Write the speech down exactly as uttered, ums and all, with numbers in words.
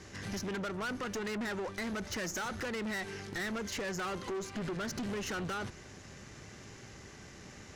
जिसमें number one पर जो नेम है वो अहमद शहजाद का नेम है। अहमद शहजाद को उसकी डोमेस्टिक में शानदार